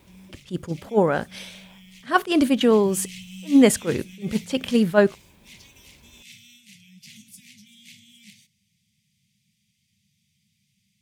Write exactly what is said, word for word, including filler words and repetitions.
people poorer. Have the individuals in this group been particularly vocal?